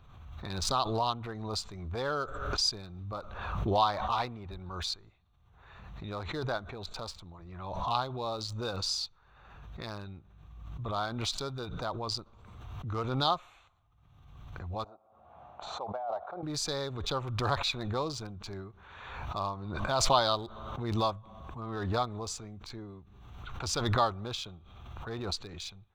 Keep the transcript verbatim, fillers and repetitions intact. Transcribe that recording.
And it's not laundering listing their sin, but why I needed mercy. And you'll hear that in people's testimony. You know, I was this, and but I understood that that wasn't good enough. It wasn't so bad I couldn't be saved, whichever direction it goes into. Um, and that's why I, we loved, when we were young, listening to Pacific Garden Mission radio station.